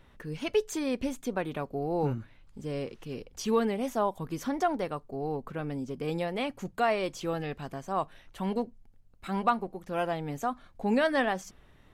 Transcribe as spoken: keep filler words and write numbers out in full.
그 해비치 페스티벌이라고 음. 이제 이렇게 지원을 해서 거기 선정돼갖고 그러면 이제 내년에 국가의 지원을 받아서 전국 방방곡곡 돌아다니면서 공연을 할 수